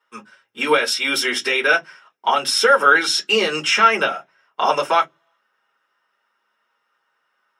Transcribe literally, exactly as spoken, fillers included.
U S users' data on servers in China. On the Fox